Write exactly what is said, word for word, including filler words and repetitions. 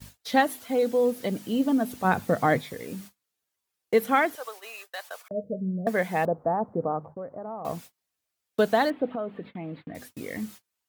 chess tables, and even a spot for archery. It's hard to believe that the park has never had a basketball court at all, but that is supposed to change next year.